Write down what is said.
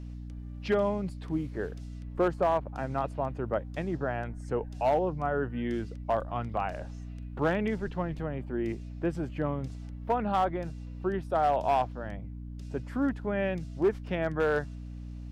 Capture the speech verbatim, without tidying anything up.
Jones Tweaker. First off, I'm not sponsored by any brands, so all of my reviews are unbiased. Brand new for twenty twenty-three, this is Jones Funhagen Freestyle offering. It's a true twin with camber.